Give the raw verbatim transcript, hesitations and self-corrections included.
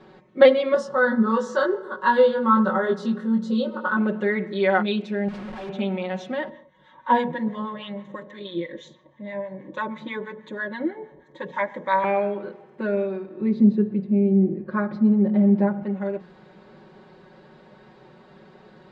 My name is Farm Wilson. I am on the R G crew team. I'm a third year major in supply chain management. I've been mowing for three years, and I'm here with Jordan to talk about the relationship between cotton and D E F and how to